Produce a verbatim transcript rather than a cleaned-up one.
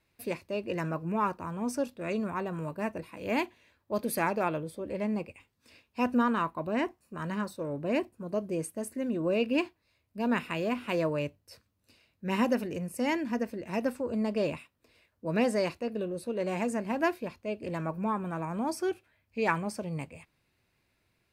يحتاج إلى مجموعة عناصر تعينه على مواجهة الحياة وتساعده على الوصول إلى النجاح. هات معنى عقبات معناها صعوبات، مضاد يستسلم يواجه، جمع حياة حيوات. ما هدف الإنسان؟ هدف هدفه النجاح. وماذا يحتاج للوصول إلى هذا الهدف؟ يحتاج إلى مجموعة من العناصر هي عناصر النجاح.